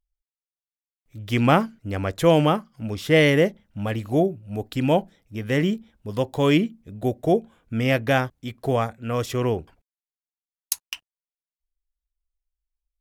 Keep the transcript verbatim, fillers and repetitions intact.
ngima, nyama choma, mucere, marigu, mukimo, githeri, muthokoi, nguku, mĩanga, ikwa na ũcũrũ.